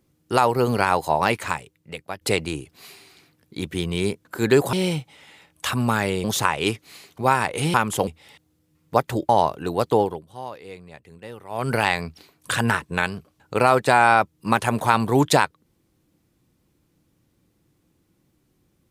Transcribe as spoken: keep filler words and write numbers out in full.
เล่าเรื่องราวของไอ้ไข่เด็กวัดเจดีย์ อี พี นี้คือด้วยความทำไมสงสัยว่าเอ๊ะความทรงวัตถุอ่อหรือว่าตัวหลวงพ่อเองเนี่ยถึงได้ร้อนแรงขนาดนั้นเราจะมาทำความรู้จัก